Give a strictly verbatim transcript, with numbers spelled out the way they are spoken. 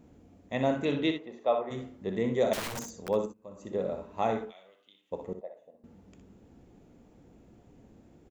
And until this discovery, the danger islands was considered a high priority for protection.